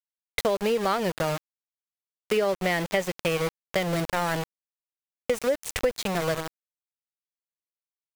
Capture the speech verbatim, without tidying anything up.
told me long ago." The old man hesitated, then went on, his lips twitching a little.